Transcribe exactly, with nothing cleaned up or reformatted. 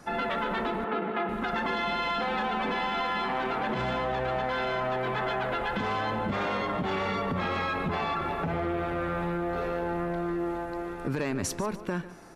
Vreme sporta